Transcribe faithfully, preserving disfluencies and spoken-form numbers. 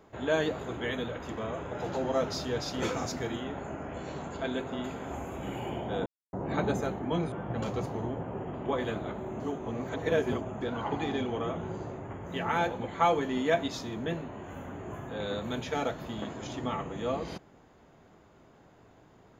لا يأخذ بعين الاعتبار التطورات السياسية العسكرية التي حدثت منذ كما تذكرون وإلى الآن. ونحن لا بأن نعود إلى الوراء، إعادة محاولة يائسة من من شارك في اجتماع الرياض